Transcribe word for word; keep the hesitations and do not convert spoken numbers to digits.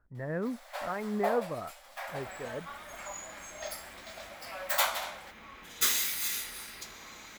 No, I never, I said.